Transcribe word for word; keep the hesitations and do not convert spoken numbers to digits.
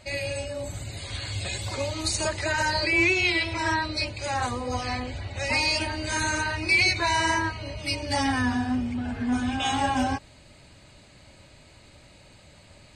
Kung sakali man ikaw ay mayroon ng ibang minamahal.